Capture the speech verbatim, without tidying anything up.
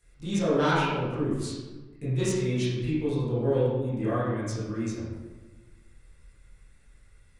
These are rational proofs. In this age, the peoples of the world need the arguments of reason.